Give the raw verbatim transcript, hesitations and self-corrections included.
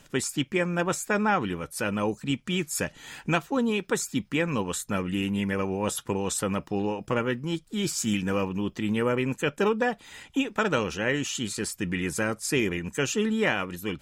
постепенно восстанавливаться, она укрепится на фоне постепенного восстановления мирового спроса на полупроводники, сильного внутреннего рынка труда и продолжающейся стабилизации рынка жилья, в результате